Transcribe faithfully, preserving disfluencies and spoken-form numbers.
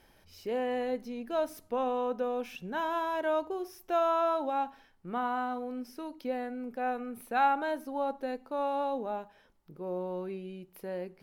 Siedzi gospodarz na rogu stoła, ma un sukienkan, same złote koła, goi cegli